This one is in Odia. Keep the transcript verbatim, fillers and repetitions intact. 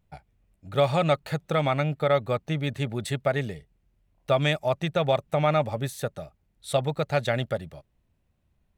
ଗ୍ରହ ନକ୍ଷତ୍ରମାନଙ୍କର ଗତିବିଧି ବୁଝିପାରିଲେ, ତମେ ଅତୀତ ବର୍ତ୍ତମାନ ଭବିଷ୍ୟତ, ସବୁକଥା ଜାଣିପାରିବ ।